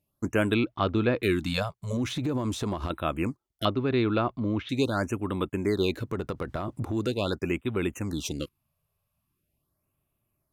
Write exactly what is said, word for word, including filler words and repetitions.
നൂറ്റാണ്ടിൽ അതുല എഴുതിയ മൂഷികവംശമഹാകാവ്യം അതുവരെയുള്ള മൂഷിക രാജകുടുംബത്തിന്റെ രേഖപ്പെടുത്തപ്പെട്ട ഭൂതകാലത്തിലേക്ക് വെളിച്ചം വീശുന്നു.